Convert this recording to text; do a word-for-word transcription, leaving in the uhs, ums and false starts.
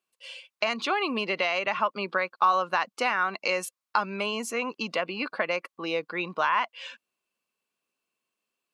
And joining me today to help me break all of that down is amazing E W critic Leah Greenblatt.